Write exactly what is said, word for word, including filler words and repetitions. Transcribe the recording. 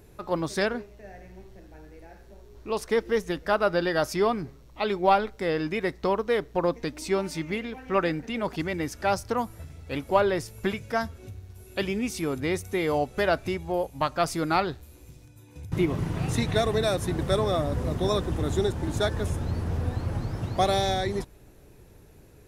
a conocer los jefes de cada delegación, al igual que el director de Protección Civil, Florentino Jiménez Castro, el cual explica el inicio de este operativo vacacional. Sí, claro, mira, se invitaron a, a todas las corporaciones policíacas para iniciar